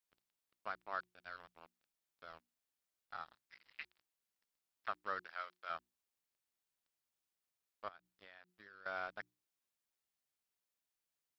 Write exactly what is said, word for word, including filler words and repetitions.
by Martin and everyone. So, uh, tough road to hoe. So, but yeah, if you're uh, next